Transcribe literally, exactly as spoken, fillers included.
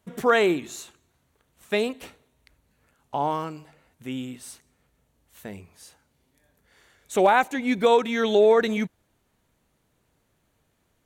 praise. Think on these things. So after you go to your Lord and you